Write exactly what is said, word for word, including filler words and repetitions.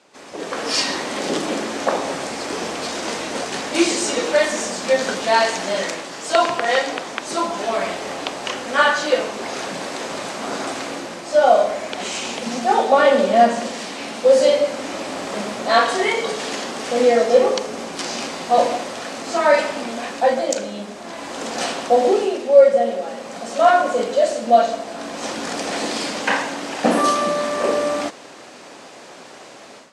You should see the princess's Christmas Jackson dinner. So prim, so boring. Not you. So, if you don't mind me asking, was it an accident when you were little? Oh, sorry, I didn't mean. Well, who needs words anyway? A smile can say just as much.